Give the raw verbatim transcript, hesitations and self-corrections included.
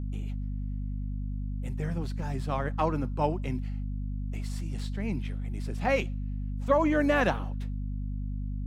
me. And there those guys are out in the boat, and they see a stranger, and he says, hey, throw your net out.